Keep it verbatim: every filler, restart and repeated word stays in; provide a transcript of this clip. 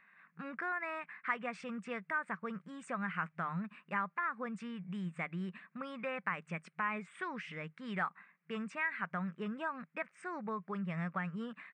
不过呢，学业成绩九十分以上的学童，有百分之二十二每礼拜食一摆素食的记录，并且学童营养摄取无均衡的原因，